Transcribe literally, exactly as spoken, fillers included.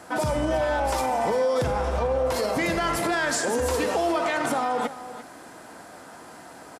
Oh ja, oh ja. Vielen Dank, Splash. Das ist die Obergänsehaut.